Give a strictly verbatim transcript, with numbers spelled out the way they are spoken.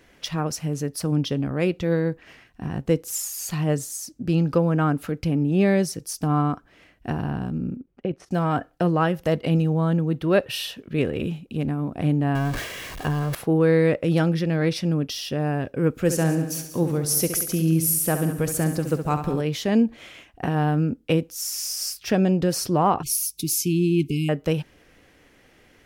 Chaos has its own generator. Uh, that has been going on for ten years. It's not, um, it's not a life that anyone would wish, really, you know. And uh, uh, for a young generation, which uh, represents over sixty-seven percent of the population, um, it's tremendous loss to see that they